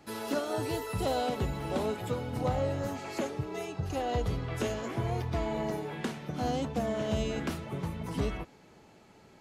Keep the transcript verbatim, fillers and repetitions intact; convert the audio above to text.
有个特点，我总为了向你开点的。